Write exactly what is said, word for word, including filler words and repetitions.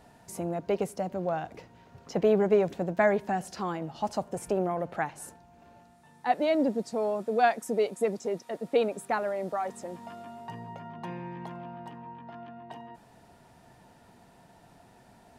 Their biggest ever work, to be revealed for the very first time, hot off the steamroller press. At the end of the tour, the works will be exhibited at the Phoenix Gallery in Brighton.